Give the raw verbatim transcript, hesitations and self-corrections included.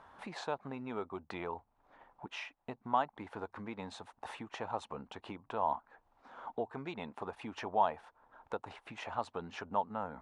Effie certainly knew a good deal, which it might be for the convenience of the future husband to keep dark, or convenient for the future wife that the future husband should not know.